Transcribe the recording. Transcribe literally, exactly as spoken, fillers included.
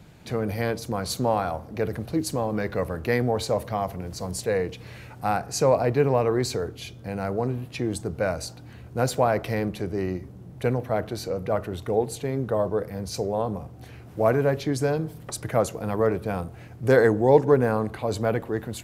to enhance my smile, get a complete smile makeover, gain more self-confidence on stage. Uh, so I did a lot of research, and I wanted to choose the best. And that's why I came to the dental practice of Doctors Goldstein, Garber, and Salama. Why did I choose them? It's because, and I wrote it down, they're a world-renowned cosmetic reconstruction